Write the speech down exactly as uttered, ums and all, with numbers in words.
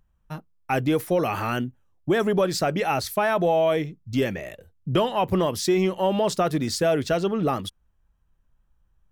Adefollohan, wey everybody sabi as Fireboy D M L, don open up say he almost start to dey sell rechargeable lamps